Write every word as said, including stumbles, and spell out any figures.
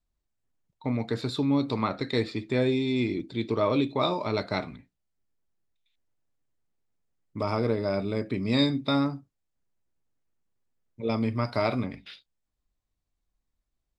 como que ese zumo de tomate que hiciste ahí triturado licuado a la carne. Vas a agregarle pimienta, la misma carne.